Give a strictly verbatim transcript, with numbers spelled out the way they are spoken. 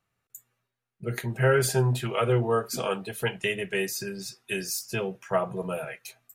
The comparison to other works on different databases is still problematic.